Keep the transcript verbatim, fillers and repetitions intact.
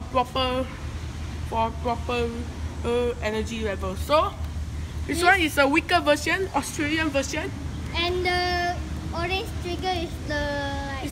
proper for proper uh, energy level. So this yes. one is a weaker version, Australian version. And the orange trigger is the